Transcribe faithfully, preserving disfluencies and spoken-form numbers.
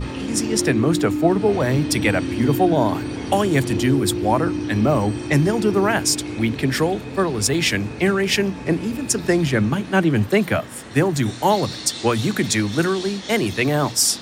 Easiest and most affordable way to get a beautiful lawn. All you have to do is water and mow, and they'll do the rest. Weed control, fertilization, aeration, and even some things you might not even think of. They'll do all of it, while you could do literally anything else.